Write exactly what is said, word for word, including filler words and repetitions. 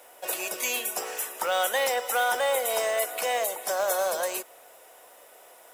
প্রাণে প্রাণে একে তাই